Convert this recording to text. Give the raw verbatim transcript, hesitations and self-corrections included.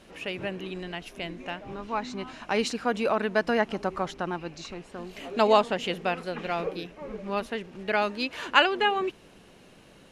Pszej wędliny na święta. No właśnie, a jeśli chodzi o rybę, to jakie to koszta nawet dzisiaj są? No łosoś jest bardzo drogi, łosoś drogi, ale udało mi się